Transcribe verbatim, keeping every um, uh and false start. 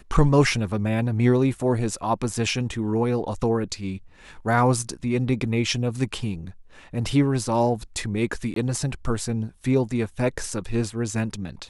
promotion of a man merely for his opposition to royal authority roused the indignation of the king, and he resolved to make the innocent person feel the effects of his resentment.